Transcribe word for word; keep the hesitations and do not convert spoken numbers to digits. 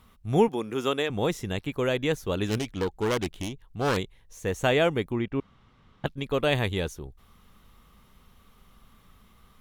মোৰ বন্ধুজনে মই চিনাকি কৰাই দিয়া ছোৱালীজনীক লগ কৰা দেখি মই চেশ্বায়াৰ মেকুৰীটোৰ দাঁত নিকটাই হাঁহি আছোঁ।